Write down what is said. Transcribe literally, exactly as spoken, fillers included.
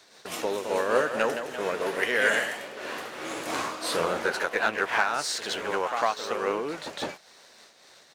Boulevard. Nope, we want to go over here. So that's got the underpass because we can go across the road.